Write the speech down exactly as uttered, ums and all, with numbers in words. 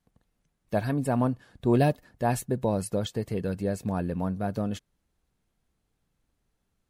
در همین زمان دولت دست به بازداشت تعدادی از معلمان و دانش